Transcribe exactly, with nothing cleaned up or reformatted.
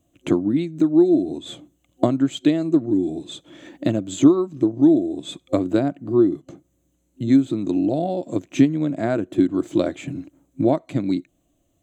to read the rules, understand the rules, and observe the rules of that group. Using the law of genuine attitude reflection, what can we